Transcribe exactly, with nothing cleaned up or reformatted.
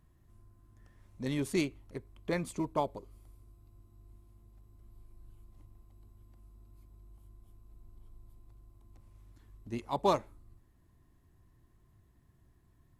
then you see it tends to topple. The upper